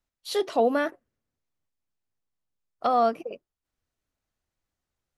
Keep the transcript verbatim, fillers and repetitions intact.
是头吗？哦，OK，